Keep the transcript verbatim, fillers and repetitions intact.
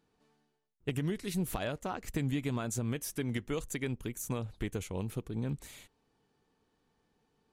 Ja, gemütlichen Feiertag, den wir gemeinsam mit dem gebürtigen Brixner Peter Schorn verbringen.